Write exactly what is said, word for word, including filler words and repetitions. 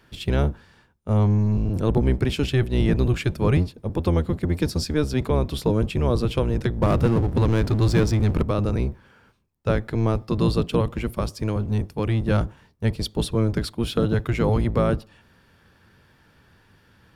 čina, um, lebo mi prišlo, že je v nej jednoduchšie tvoriť. A potom ako keby, keď som si viac zvykol na tú slovenčinu a začal v nej tak bádať, lebo podľa mňa je to dosť jazyk neprebádaný, tak ma to dosť začalo akože fascinovať v nej tvoriť a nejakým spôsobom tak skúšať akože ohýbať.